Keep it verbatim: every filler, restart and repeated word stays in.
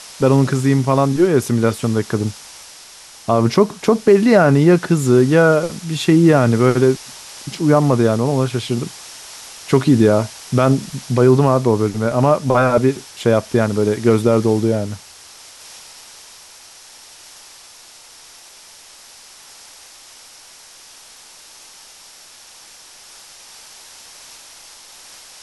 Ben onun kızıyım falan diyor ya simülasyondaki kadın. Abi çok çok belli yani, ya kızı ya bir şeyi yani, böyle hiç uyanmadı yani, ona, ona şaşırdım. Çok iyiydi ya. Ben bayıldım abi o bölüme ama bayağı bir şey yaptı yani, böyle gözler doldu yani.